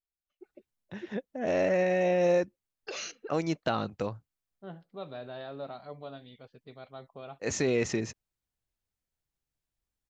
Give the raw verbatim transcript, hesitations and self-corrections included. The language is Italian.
Eh, ogni tanto. Eh, vabbè, dai, allora è un buon amico se ti parla ancora. Eh, sì, sì, sì.